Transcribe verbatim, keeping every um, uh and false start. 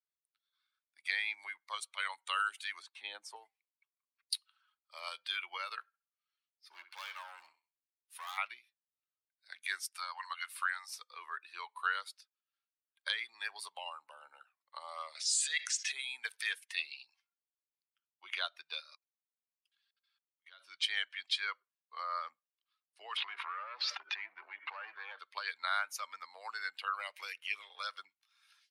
The game we were supposed to play on Thursday was canceled uh, due to weather. So we played on Friday against uh, one of my good friends over at Hillcrest. Aiden, it was a barn burner. Uh, sixteen to fifteen. We got the dub. We got to the championship. Uh, fortunately for us, the team that we played, they had to play at nine something in the morning and turn around and play again at eleven